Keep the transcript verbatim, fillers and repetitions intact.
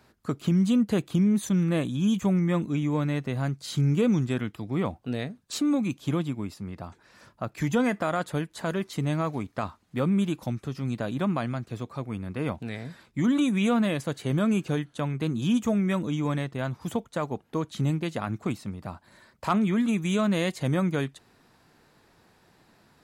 그 김진태, 김순례, 이종명 의원에 대한 징계 문제를 두고요. 네. 침묵이 길어지고 있습니다. 아, 규정에 따라 절차를 진행하고 있다. 면밀히 검토 중이다. 이런 말만 계속하고 있는데요. 네. 윤리위원회에서 제명이 결정된 이종명 의원에 대한 후속 작업도 진행되지 않고 있습니다. 당 윤리위원회의 제명 결정